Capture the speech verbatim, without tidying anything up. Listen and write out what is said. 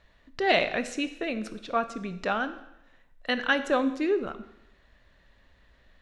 Day, I see things which ought to be done, and I don't do them.